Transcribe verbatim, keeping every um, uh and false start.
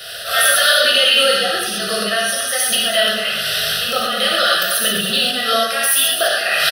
Setelah lebih dari dua jam si Joko Mirat sukses dipadamkan. Tim pemadam lantas mendinginkan lokasi kebakaran.